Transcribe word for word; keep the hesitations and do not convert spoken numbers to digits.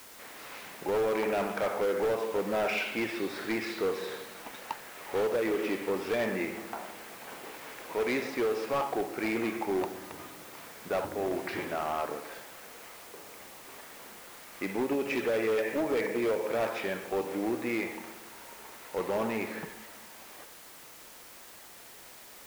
Govori nam kako je Gospod naš Isus Hristos, hodajući po zemlji, koristio svaku priliku da pouči narod. I budući da je uvek bio praćen od ljudi, od onih